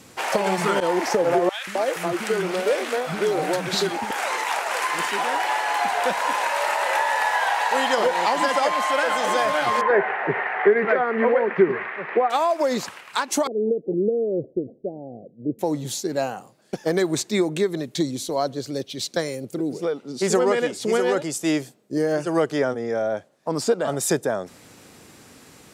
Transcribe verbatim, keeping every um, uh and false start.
Tom, man, what's up, bro? Right? How you feeling, man? Hey, man. Good. Welcome to the... You see that? What are you doing? I was going to sit down. Anytime you want to. Well, I always, I try to let the love subside before you sit down. And they were still giving it to you, so I just let you stand through it. Let, He's a rookie. It, He's a rookie, Steve. Yeah. He's a rookie on the uh, on the sit down. On the sit down.